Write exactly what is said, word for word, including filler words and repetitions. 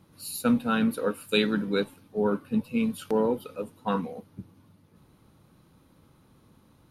Sometimes are flavored with or contain swirls of caramel.